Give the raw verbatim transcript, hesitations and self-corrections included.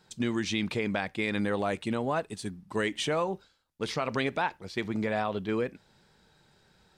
New regime came back in, and they're like, you know what? It's a great show. Let's try to bring it back. Let's see if we can get Al to do it.